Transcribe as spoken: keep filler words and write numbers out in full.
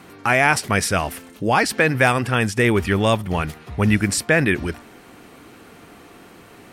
I asked myself, why spend Valentine's Day with your loved one when you can spend it with